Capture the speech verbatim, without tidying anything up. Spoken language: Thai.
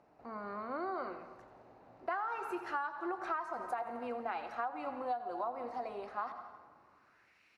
อืมได้สิคะคุณลูกค้าสนใจเป็นวิวไหนคะวิวเมืองหรือว่าวิวทะเลคะ